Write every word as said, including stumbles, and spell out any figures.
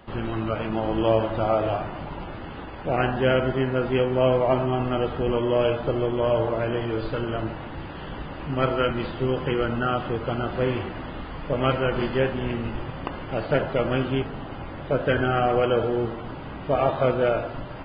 مسلم رحمه الله تعالى. وعن جابر رضي الله عنه أن رسول الله صلى الله عليه وسلم مر بالسوق والناس كنفيه فمر بجدي أسك ميت فتناوله فأخذ